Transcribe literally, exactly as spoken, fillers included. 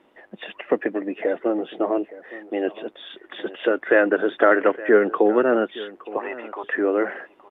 It's just for people to be careful in the snow. I mean, it's it's it's, it's a trend that has started up during COVID, and it's probably to go to other